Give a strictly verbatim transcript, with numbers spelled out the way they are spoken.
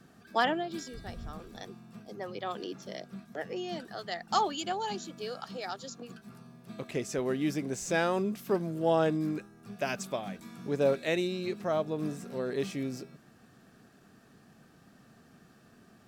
Why don't I just use my phone then? And then we don't need to... Let me in. Oh, there. Oh, you know what I should do? Here, I'll just mute... Okay, so we're using the sound from one. That's fine. Without any problems or issues.